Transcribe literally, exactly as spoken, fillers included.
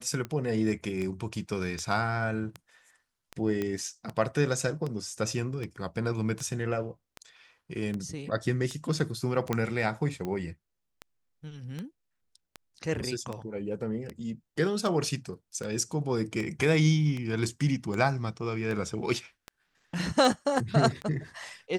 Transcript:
se le pone ahí de que un poquito de sal, pues aparte de la sal, cuando se está haciendo, de que apenas lo metes en el agua, en- Sí. aquí en México se acostumbra a ponerle ajo y cebolla. Ujú. Qué No sé si rico. por allá también. Y queda un saborcito. O sea, es como de que queda ahí el espíritu, el alma todavía de la cebolla.